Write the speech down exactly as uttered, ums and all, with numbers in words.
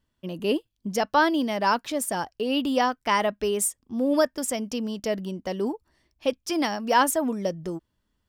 ಣೆಗೆ ಜಪಾನಿನ ರಾಕ್ಷಸ ಏಡಿಯ ಕ್ಯಾರಪೇಸ್ ಮೂವತ್ತು ಸೆಂಟಿಮೀಟರ್ ಗಿಂತಲೂ ಹೆಚ್ಚಿನ ವ್ಯಾಸವುಳ್ಳದ್ದು.